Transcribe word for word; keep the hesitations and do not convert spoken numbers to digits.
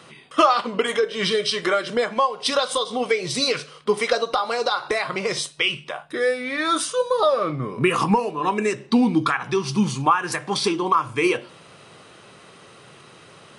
Ah, briga de gente grande. Meu irmão, tira suas nuvenzinhas, tu fica do tamanho da terra, me respeita. Que isso, mano? Meu irmão, meu nome é Netuno, cara, deus dos mares, é Poseidon na veia.